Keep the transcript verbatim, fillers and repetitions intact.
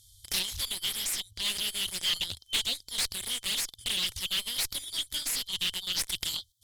Teléfono hogares sin padre de regalo, eventos corridos relacionados con una intensidad doméstica.